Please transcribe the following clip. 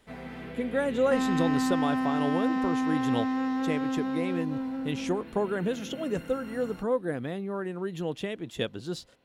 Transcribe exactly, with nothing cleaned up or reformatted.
Congratulations on the semifinal win, first regional championship game in, in short program history. It's only the third year of the program, man. You're already in a regional championship. Is this